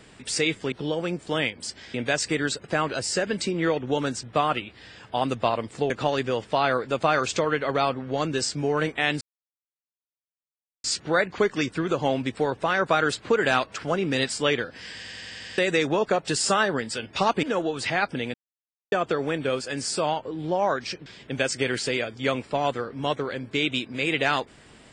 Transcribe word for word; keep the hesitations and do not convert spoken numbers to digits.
Safely glowing flames. The investigators found a seventeen-year-old woman's body on the bottom floor. The Colleyville fire. The fire started around one this morning and spread quickly through the home before firefighters put it out twenty minutes later. They they woke up to sirens and popping. Know what was happening. Out their windows and saw large. Investigators say a young father, mother, and baby made it out.